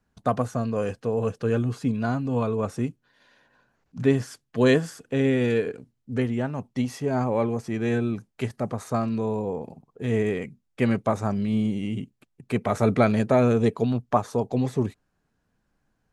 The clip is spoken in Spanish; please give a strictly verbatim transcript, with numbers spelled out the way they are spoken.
está pasando esto, o estoy alucinando o algo así. Después eh, vería noticias o algo así del qué está pasando, eh, qué me pasa a mí, qué pasa al planeta, de cómo pasó, cómo surgió